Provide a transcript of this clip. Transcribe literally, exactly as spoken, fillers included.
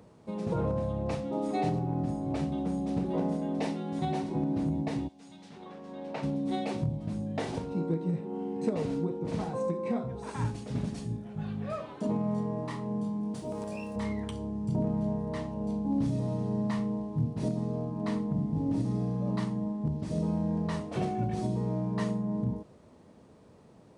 Keep your toe with the plastic cups.